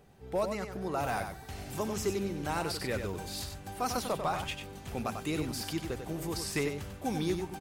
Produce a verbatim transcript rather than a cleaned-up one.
podem acumular água. Vamos eliminar os criadouros. Faça a sua parte. Combater o mosquito é com você, comigo